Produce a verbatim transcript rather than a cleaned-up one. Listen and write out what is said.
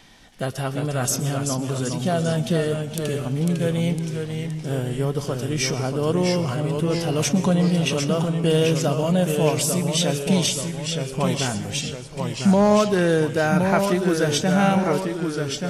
در تقویم رسمی هم نامگذاری کردن که گرامی می‌داریم یاد خاطره شهدا رو همینطور تلاش می‌کنیم که انشالله به زبان فارسی بیش از پیش پایبند باشیم. ما در هفته گذشته هم